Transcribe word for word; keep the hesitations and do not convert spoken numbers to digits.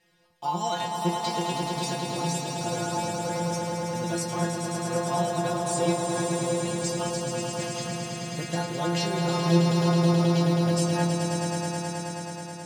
All at fifty percent plus. The best part, we're all about saving responsibly. Get that luxury high, luxury price tag.